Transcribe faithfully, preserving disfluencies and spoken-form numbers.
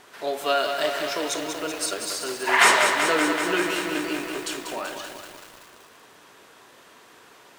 of uh, air controls on wood burning stoves, so there is uh, no, no human input required.